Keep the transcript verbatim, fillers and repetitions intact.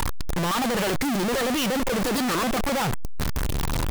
மாணவர்களுக்கு இவ்வளவு இடம் கொடுத்தது நம்ம தப்புதான்.